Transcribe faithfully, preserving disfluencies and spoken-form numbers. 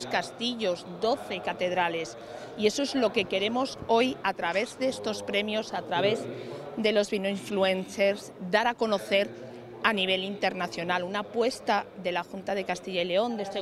castillos, doce catedrales, y eso es lo que queremos hoy a través de estos premios, a través de los vino influencers, dar a conocer a nivel internacional, una apuesta de la Junta de Castilla y León, de este